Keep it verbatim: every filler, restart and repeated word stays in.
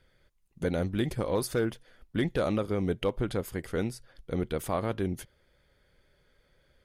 Wenn ein Blinker ausfällt, blinkt der andere mit doppelter Frequenz, damit der Fahrer den